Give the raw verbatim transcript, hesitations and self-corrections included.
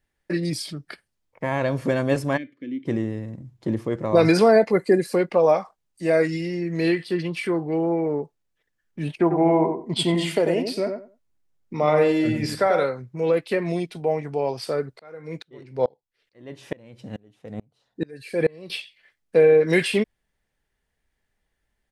Isso. Caramba, foi na mesma época ali que ele, que ele foi pra Na lá. mesma época que ele foi pra lá, e aí meio que a gente jogou, a gente jogou em times diferentes, né? Mas, Uhum. cara, o moleque é muito bom de bola, sabe? O cara é muito bom E- de bola. Ele é diferente, né? Ele é diferente. Ele é diferente. É, meu time